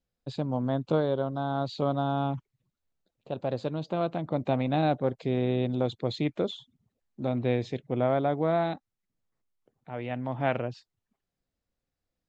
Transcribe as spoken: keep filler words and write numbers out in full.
ese momento era una zona que al parecer no estaba tan contaminada porque en los pocitos donde circulaba el agua habían mojarras.